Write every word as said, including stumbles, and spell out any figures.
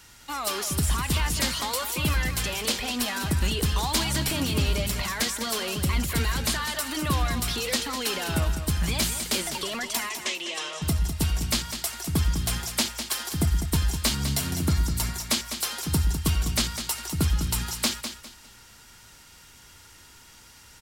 Host, podcaster Hall of Famer Danny Pena, the always opinionated Paris Lilly, and from outside of the norm, Peter Toledo. This is Gamertag Radio.